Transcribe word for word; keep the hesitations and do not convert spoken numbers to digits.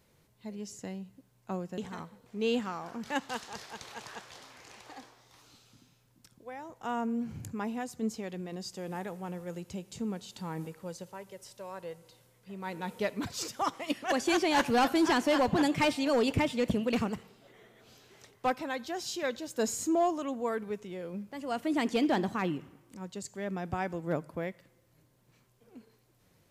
How do you say? Oh, the Ni hao. Ni hao. Well, um, my husband's here to minister, and I don't want to really take too much time because if I get started, he might not get much time. 我先生要主要分享，所以我不能开始，因为我一开始就停不了了。But can I just share just a small little word with you? 但是我要分享简短的话语。I'll just grab my Bible real quick.